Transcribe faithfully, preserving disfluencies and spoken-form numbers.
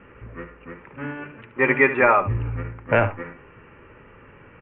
Did a good job. Yeah.